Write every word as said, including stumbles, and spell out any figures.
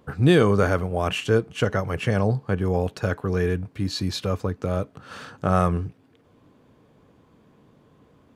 new that haven't watched it, check out my channel. I do all tech related P C stuff like that. Um,